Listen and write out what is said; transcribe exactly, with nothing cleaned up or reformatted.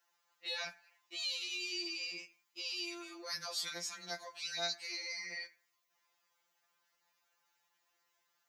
Y, y bueno, suele ser una comida que